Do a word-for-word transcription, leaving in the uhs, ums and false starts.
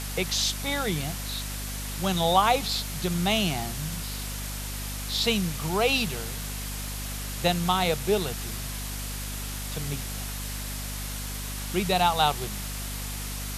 experience when life's demands seem greater than my ability to meet them. Read that out loud with me.